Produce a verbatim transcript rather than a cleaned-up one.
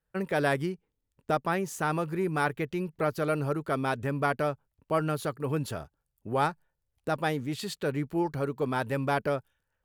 का लागि, तपाईँ सामग्री मार्केटिङ प्रचलनहरूका माध्यमबाट पढ्न सक्नुहुन्छ वा तपाईँ विशिष्ट रिपोर्टहरूको माध्यमबाट